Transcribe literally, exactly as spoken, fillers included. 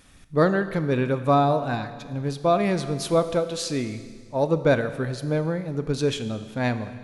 Bernard committed a vile act, and if his body has been swept out to sea, all the better for his memory and the position of the family.